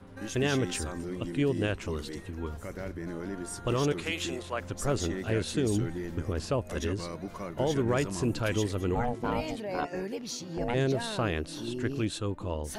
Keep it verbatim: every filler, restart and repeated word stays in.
An amateur, a field naturalist, if you will. But on occasions like the present, I assume, with myself that is, all the rights and titles of an ornithologist, and of science, strictly so called.